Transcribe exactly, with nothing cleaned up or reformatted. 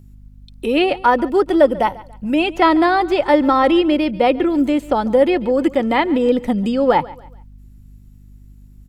एह् अद्भुत लगदा ऐ! में चाह्न्नां जे अलमारी मेरे बैड्डरूम दे सौंदर्यबोध कन्नै मेल खंदी होऐ।